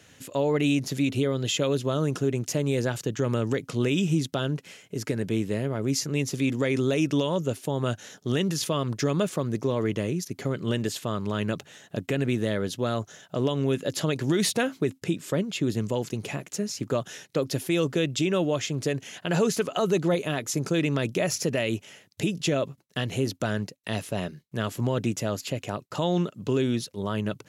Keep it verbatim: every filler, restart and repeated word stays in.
I've already interviewed here on the show as well, including ten years after drummer Rick Lee. His band is going to be there. I recently interviewed Ray Laidlaw, the former Lindisfarne drummer from the glory days. The current Lindisfarne lineup are going to be there as well, along with Atomic Rooster with Pete French, who was involved in Cactus. You've got Doctor Feelgood, Gino Washington, and a host of other great acts, including my guest today, Pete Jupp, and his band F M. Now, for more details, check out colne blues lineup